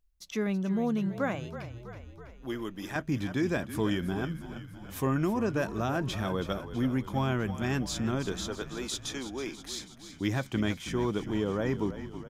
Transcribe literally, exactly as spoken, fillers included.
during the morning break. We would be happy to do that for you, ma'am. For an order that large, however, we require advance notice of at least two weeks. We have to make sure that we are able